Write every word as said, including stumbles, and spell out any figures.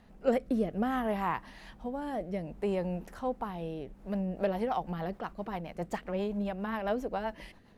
ละเอียดมากเลยค่ะเพราะว่าอย่างเตียงเข้าไปมันเวลาที่เราออกมาแล้วกลับเข้าไปเนี่ยจะจัดไว้เนียบมากแล้วรู้สึกว่า